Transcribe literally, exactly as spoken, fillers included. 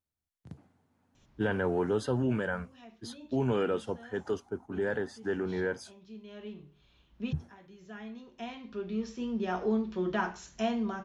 La nebulosa Boomerang es uno de los objetos peculiares del universo. engineering, which are designing and producing their own products and marketing.